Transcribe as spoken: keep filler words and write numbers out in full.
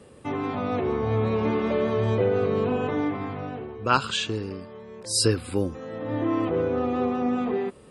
بخش سوم.